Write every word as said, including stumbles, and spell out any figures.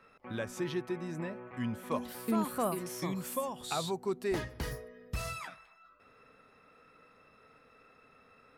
La C G T Disney, une force. Une force. Une force. Une force. À vos côtés.